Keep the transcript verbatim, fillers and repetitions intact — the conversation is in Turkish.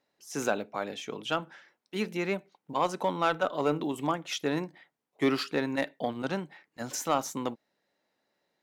sizlerle paylaşıyor olacağım. Bir diğeri, bazı konularda alanında uzman kişilerin görüşlerine, onların nasıl aslında